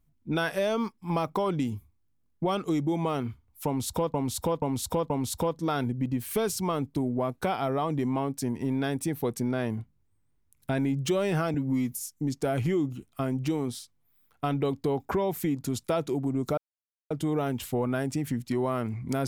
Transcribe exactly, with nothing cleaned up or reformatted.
na M. Macaulay, one Oyibo man from Scot from Scot from Scot from Scotland, be the first man to waka around the mountain in nineteen forty-nine, and he joined hand with Mister Hugh and Jones and Doctor Crawford to start Obudu Cattle Ranch for nineteen fifty-one. Now,